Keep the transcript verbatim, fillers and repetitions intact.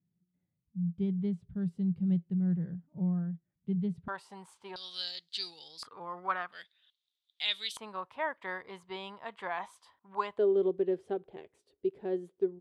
did this person commit the murder? Or did this person steal the jewels? Or whatever. Every single character is being addressed with a little bit of subtext, because the